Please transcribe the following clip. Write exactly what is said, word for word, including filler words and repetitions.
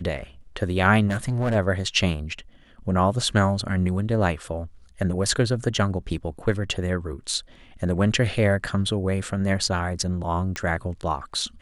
day. To the eye, nothing whatever has changed, when all the smells are new and delightful, and the whiskers of the jungle people quiver to their roots, and the winter hair comes away from their sides in long, draggled locks.